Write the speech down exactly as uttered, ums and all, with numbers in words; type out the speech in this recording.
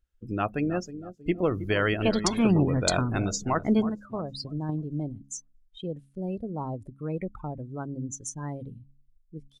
nothingness, people are very uncomfortable with that. And the smart And in the course of ninety minutes, she had flayed alive the greater part of London society with